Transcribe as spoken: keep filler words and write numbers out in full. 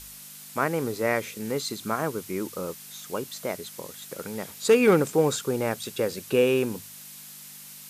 My name is Ash, and this is my review of Swipe Status Bar, starting now. Say you're in a full screen app such as a game,